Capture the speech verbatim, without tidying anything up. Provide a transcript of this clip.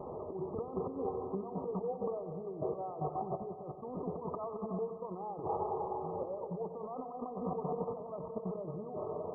O Trump não pegou o Brasil para discutir esse assunto por causa de Bolsonaro. É, o Bolsonaro não é mais importante na relação do Brasil